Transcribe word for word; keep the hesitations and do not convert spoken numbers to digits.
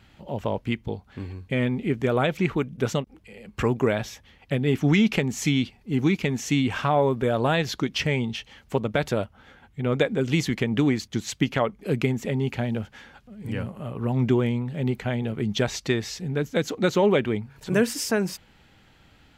of our people. Mm-hmm. And if their livelihood does not progress, and if we can see if we can see how their lives could change for the better, you know, that the least we can do is to speak out against any kind of you yeah. know, uh, wrongdoing, any kind of injustice, and that's that's that's all we're doing. So. And there's a sense